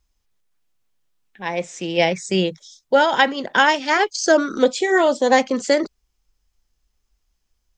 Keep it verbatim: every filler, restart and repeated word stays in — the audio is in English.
I see, I see. Well, I mean, I have some materials that I can send